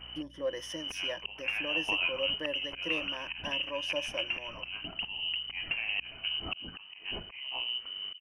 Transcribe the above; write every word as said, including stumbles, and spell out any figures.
inflorescencia de flores de color verde crema a rosa salmón.